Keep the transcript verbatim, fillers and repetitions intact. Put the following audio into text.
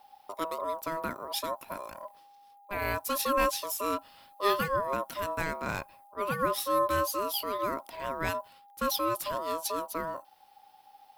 在里面教的无声可能。那这些呢，其实也让我们看到了，我认为是应该是所有台湾在数位产业界中